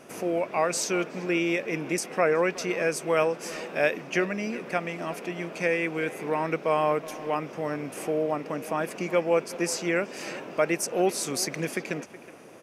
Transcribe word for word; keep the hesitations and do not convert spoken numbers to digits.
for are certainly in this priority as well. Uh, Germany coming after U K with around about one point four, one point five gigawatts this year, but it's also significant